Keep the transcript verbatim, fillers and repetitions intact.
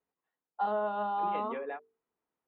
เอมันเห็นอเยอะแล้ว